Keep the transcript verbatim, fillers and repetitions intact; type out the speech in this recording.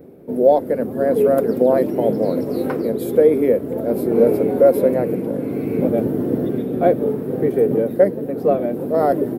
Walking and prance around your blind tomorrow morning and stay hid. That's that's the best thing I can tell you. Okay. All right. Appreciate it, Jeff. Okay. Thanks a lot, man. All right.